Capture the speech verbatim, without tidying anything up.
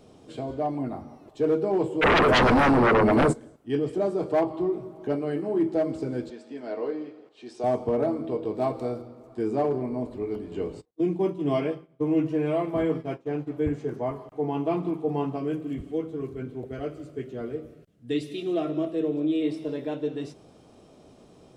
și-au dat mâna. Cele două surori ale neamului românesc ilustrează faptul că noi nu uităm să ne cinstim eroii și să apărăm totodată tezaurul nostru religios. În continuare, domnul general major Dacian Tiberiu Șerban, comandantul Comandamentului Forțelor pentru Operații Speciale, destinul Armatei României este legat de destin.